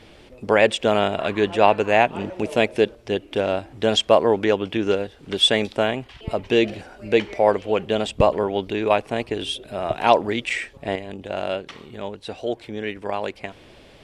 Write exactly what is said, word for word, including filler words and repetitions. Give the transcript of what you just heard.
Brad's done a, a good job of that, and we think that, that uh, Dennis Butler will be able to do the, the same thing. A big, big part of what Dennis Butler will do, I think, is uh, outreach, and uh, you know, it's a whole community of Riley County.